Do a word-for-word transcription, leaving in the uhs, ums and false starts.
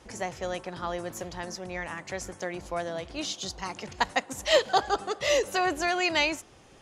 Because I feel like in Hollywood, sometimes when you're an actress at thirty-four, they're like, you should just pack your bags. So it's really nice.